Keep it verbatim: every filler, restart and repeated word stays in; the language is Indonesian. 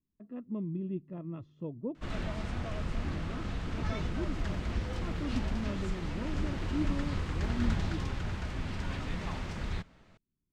Masyarakat memilih karena sogok atau dikenal dengan Robert Hero.